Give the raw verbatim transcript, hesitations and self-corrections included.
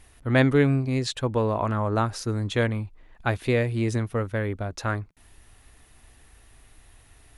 Remembering his trouble on our last southern journey, I fear he is in for a very bad time.